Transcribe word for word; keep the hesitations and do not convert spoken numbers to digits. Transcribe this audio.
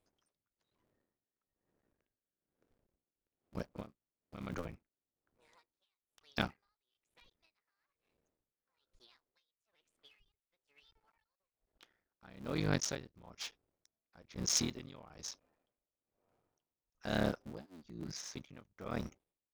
Wait, what? Where am I going? Oh. I know you're excited, March. I can see it in your eyes. Uh, when are you thinking of going?